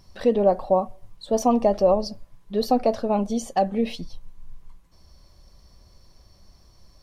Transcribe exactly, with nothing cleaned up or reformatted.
près de la Croix, soixante-quatorze, deux cent quatre-vingt-dix à Bluffy